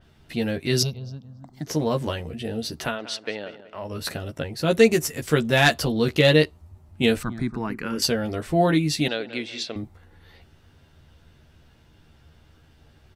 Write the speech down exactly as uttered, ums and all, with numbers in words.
You know, is it, it's a love language, you know, it's a time spent, all those kind of things. So I think it's for that to look at it, you know, for people like us that are in their forties, you know, it gives you some